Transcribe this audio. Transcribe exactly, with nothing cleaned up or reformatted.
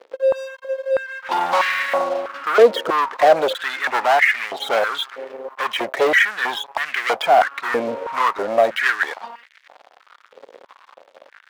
The AIDS group Amnesty International says education is under attack in northern Nigeria.